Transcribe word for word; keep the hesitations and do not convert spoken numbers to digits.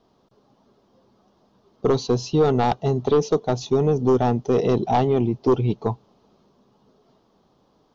Procesiona en tres ocasiones durante el año litúrgico.